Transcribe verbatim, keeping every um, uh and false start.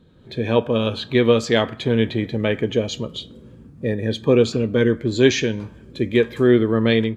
to help us, give us the opportunity to make adjustments, and has put us in a better position to get through the remaining